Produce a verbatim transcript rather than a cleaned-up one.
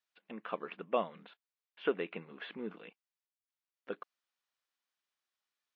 and covers the bones, so they can move smoothly. The